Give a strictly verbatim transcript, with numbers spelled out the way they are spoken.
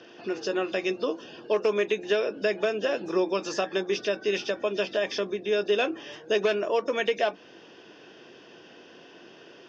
আপনার চ্যানেলটা কিন্তু অটোমেটিক দেখবেন যে গ্রো করতেছে। আপনি বিশটা তিরিশটা পঞ্চাশটা একশো ভিডিও দিলেন, দেখবেন অটোমেটিক